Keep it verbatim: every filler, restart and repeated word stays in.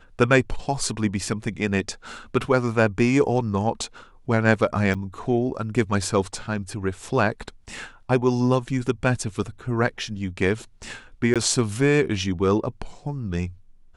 There may possibly be something in it, but whether there be or not, whenever I am cool and give myself time to reflect, I will love you the better for the correction you give, be as severe as you will upon me.